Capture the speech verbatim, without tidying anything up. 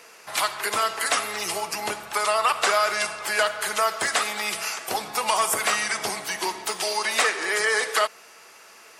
हक ना करी हो जू मित्रा ना प्यारे उत्ते अख ना करी नी कुंत महाशरीर धुंदी गुत्त गोरीए